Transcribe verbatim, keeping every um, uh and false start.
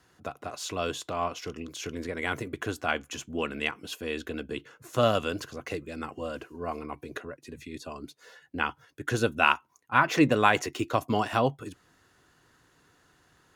that that slow start, struggling struggling to get again. I think because they've just won and the atmosphere is going to be fervent, because I keep getting that word wrong and I've been corrected a few times now. Because of that, actually the later kickoff might help.